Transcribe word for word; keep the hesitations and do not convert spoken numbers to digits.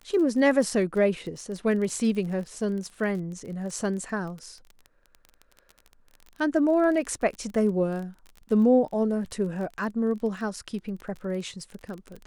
She was never so gracious as when receiving her son's friends in her son's house. And the more unexpected they were, the more honour to her admirable housekeeping preparations for comfort.